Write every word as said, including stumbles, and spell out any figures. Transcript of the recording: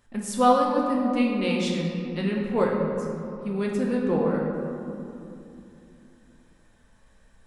And swelling with indignation and importance, he went to the door.